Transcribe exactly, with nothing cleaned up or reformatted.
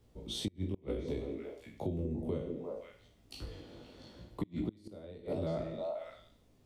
si ridurrebbe comunque. Quindi questa è la